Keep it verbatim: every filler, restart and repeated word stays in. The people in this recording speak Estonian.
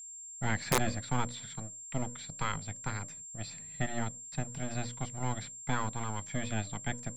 Üheks selliseks oletuseks on tulukese taevaslik tähed, mis heliotsentrilises kosmoloogias peavad olema füüsilised objektid.